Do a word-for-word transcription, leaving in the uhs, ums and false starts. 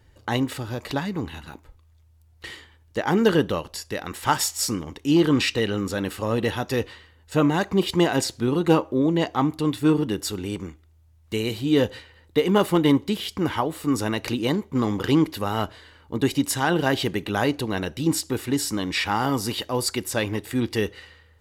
einfacher Kleidung herab. Der andere dort, der an Fasten und Ehrenstellen seine Freude hatte, vermag nicht mehr als Bürger ohne Amt und Würde zu leben. Der hier, der immer von den dichten Haufen seiner Klienten umringt war und durch die zahlreiche Begleitung einer dienstbeflissenen Schar sich ausgezeichnet fühlte,